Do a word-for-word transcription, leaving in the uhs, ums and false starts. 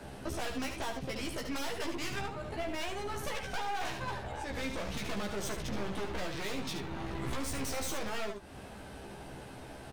Como é que tá? Tá feliz? Tá demais? Tá incrível? Tremendo no sector! Esse evento aqui que a Microsoft montou pra gente foi sensacional.